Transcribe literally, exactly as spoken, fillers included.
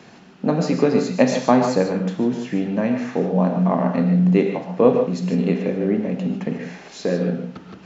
Number sequence is S five seven two three nine four one R and date of birth is twenty-eighth February nineteen twenty-seven.